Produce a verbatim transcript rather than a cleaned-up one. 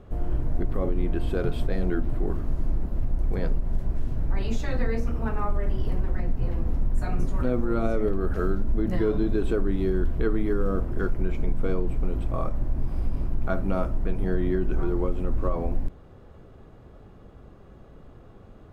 We probably need to set a standard for when. Are you sure there isn't one already in the reg in some sort Never of I've ever heard. We'd no. go through this every year. Every year our air conditioning fails when it's hot. I've not been here a year that there wasn't a problem.